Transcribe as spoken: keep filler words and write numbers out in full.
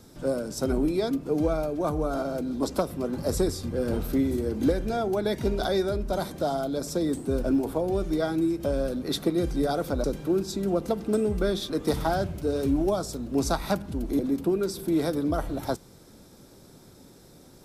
سنويا وهو المستثمر الأساسي في بلادنا، ولكن أيضا طرحت على السيد المفوض يعني الإشكاليات اللي يعرفها التونسي، وطلبت منه باش الاتحاد يواصل مصاحبته لتونس في هذه المرحلة الحساسة.